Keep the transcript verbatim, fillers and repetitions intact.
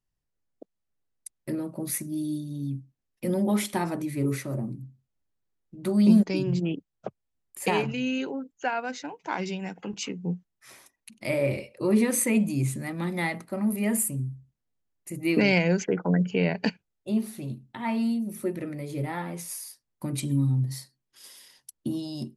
Eu não consegui. Eu não gostava de vê-lo chorando. Doía em mim, Entendi. sabe? Ele usava chantagem, né, contigo. É, hoje eu sei disso, né? Mas na época eu não via assim, entendeu? É, eu sei como é que é. Enfim, aí fui para Minas Gerais, continuamos.